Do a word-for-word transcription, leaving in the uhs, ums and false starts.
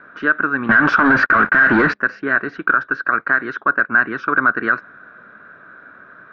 Ja predominants són les calcàries terciàries i crostes calcàries quaternàries sobre materials